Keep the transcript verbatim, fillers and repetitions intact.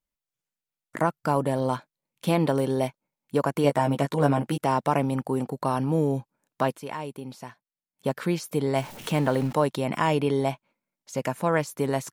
Rakkaudella, Kendallille, joka tietää mitä tuleman pitää paremmin kuin kukaan muu, paitsi äitinsä, ja Christille, Kendallin poikien äidille, sekä Forrestille,